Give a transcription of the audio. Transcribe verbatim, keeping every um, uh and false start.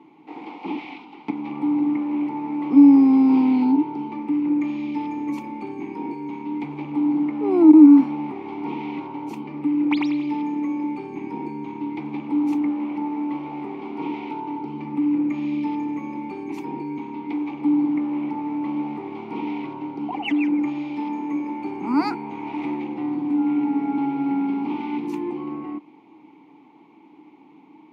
Ừm. Ừm. Ừm.